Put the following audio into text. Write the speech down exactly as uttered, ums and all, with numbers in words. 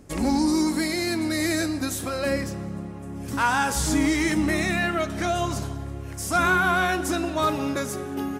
Moving in this place, I see miracles, signs and wonders.